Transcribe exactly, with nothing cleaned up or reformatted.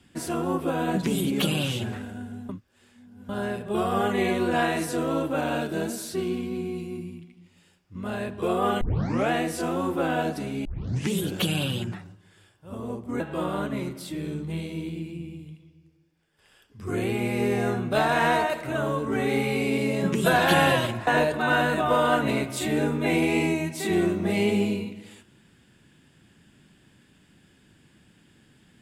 Over the ocean, my bonnie lies over the sea. My bonnie rides over the the game. Oh, bring bonnie to me. Bring back, oh, bring the back, back my bonnie to me, to me.